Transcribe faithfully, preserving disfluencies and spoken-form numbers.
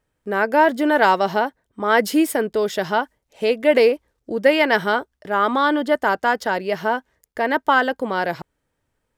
नागार्जुनरावः, माझी सन्तोषः, हेग्गडे, उदयनः, रामानुजताताचार्यः, कनपालकुमारः।